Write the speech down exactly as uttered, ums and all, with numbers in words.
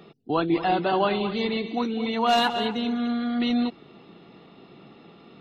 ولأبويه لكل واحد منهم